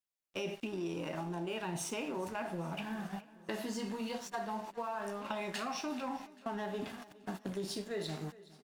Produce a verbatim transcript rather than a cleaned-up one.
Et puis on allait rincer au lavoir. Ah, ouais. Elle faisait bouillir ça dans quoi alors? Avec grand chaudron. On avait des suiveuses.